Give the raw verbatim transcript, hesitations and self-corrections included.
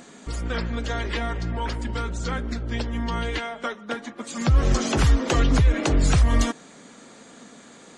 Снэп на гаяк, мог тебя взять, но ты не моя. Так дайте пацанам, пошли квартиры.